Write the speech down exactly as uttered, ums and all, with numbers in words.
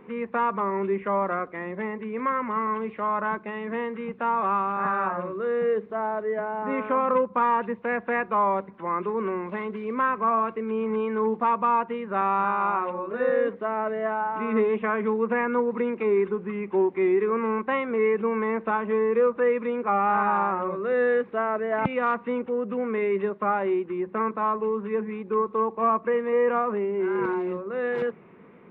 De sabão de chora quem vem de mamão e chora quem vem de tauá. De choro pá de sacerdote quando não vem de magote menino pra batizar. De reixa José no brinquedo de coqueiro não tem medo, mensageiro eu sei brincar. Dia cinco do mês eu saí de Santa Luzia, vi doutor com a primeira vez.